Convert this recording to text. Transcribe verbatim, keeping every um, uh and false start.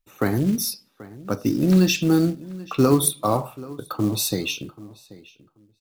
friends, but the Englishman closed off the conversation.